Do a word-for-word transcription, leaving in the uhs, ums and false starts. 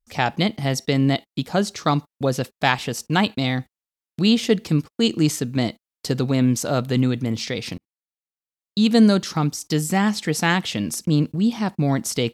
cabinet has been that because Trump was a fascist nightmare, we should completely submit to the whims of the new administration. Even though Trump's disastrous actions mean we have more at stake